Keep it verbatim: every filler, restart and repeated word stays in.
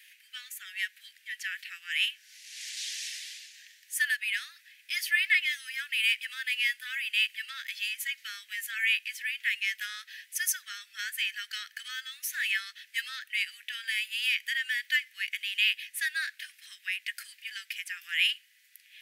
ပူးပေါင်းဆောင်ရွက်ဖို့ညွှန်ကြားထားပါတယ်။ဆက်လက်ပြီးတော့အစ္စရေးနိုင်ငံကိုရောက်နေတဲ့မြန်မာနိုင်ငံသားတွေနဲ့မြန်မာအရေးစိတ်ပါဝင်စားတဲ့အစ္စရေးနိုင်ငံသားစုစုပေါင်း၅၀လောက်ကကမ္ဘာလုံးဆိုင်ရာမြန်မာနွေဦးတော်လှန်ရေးရဲ့တရမန်တိုက်ပွဲအနေနဲ့ဆန္ဒထုတ်ဖော်ပွဲတစ်ခုပြုလုပ်ခဲ့ကြပါတယ်။